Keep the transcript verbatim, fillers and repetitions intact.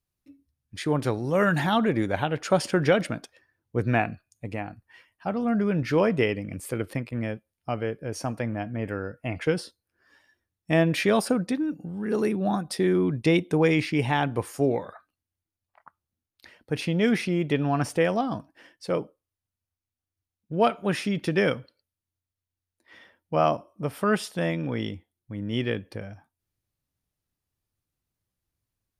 She wanted to learn how to do that, how to trust her judgment with men again, how to learn to enjoy dating instead of thinking it, of it as something that made her anxious. And she also didn't really want to date the way she had before. But she knew she didn't want to stay alone. So what was she to do? Well, the first thing we we needed to